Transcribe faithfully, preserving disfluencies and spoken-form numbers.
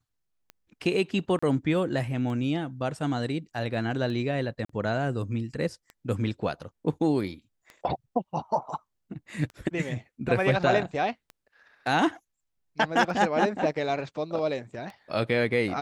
¿Qué equipo rompió la hegemonía Barça-Madrid al ganar la Liga de la temporada dos mil tres dos mil cuatro? Uy. Dime, no me digas Respuesta. Valencia, ¿eh? ¿Ah? No me digas el Valencia, que la respondo Valencia, ¿eh? Ok, ok.